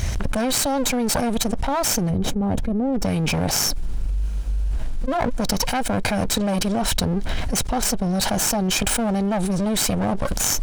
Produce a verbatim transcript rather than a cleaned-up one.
Those saunterings over to the parsonage might be more dangerous. Not that it ever occurred to Lady Lufton as possible that her son should fall in love with Lucy Roberts.